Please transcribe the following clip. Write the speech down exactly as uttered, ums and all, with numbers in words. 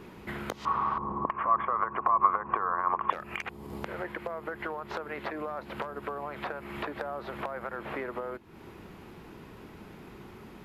Foxtrot Victor Papa Victor, Hamilton. Yeah, Victor Papa Victor one seventy-two, last departed Burlington, two thousand five hundred feet of boat.